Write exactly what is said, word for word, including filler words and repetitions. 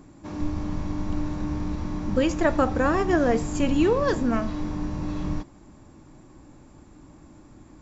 Быстро поправилась? Серьезно?